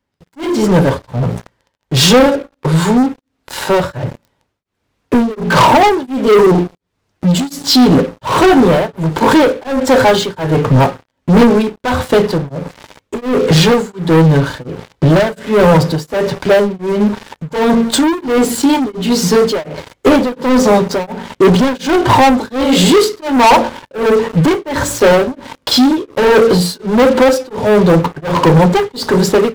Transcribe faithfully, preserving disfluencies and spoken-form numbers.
dès dix-neuf heures trente, je vous ferai une grande vidéo du style première. Vous pourrez interagir avec moi, mais oui, parfaitement. Et je vous donnerai l'influence de cette pleine lune dans tous les signes du zodiaque. Et de temps en temps, eh bien, je prendrai justement euh, des personnes qui euh, me posteront donc leurs commentaires, puisque vous savez